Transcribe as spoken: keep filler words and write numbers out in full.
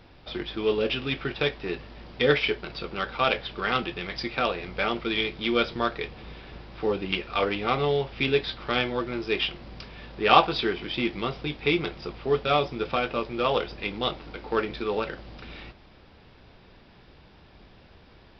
who allegedly protected air shipments of narcotics grounded in Mexicali and bound for the U S market for the Arellano Felix crime organization. The officers received monthly payments of four thousand to five thousand dollars a month, according to the letter.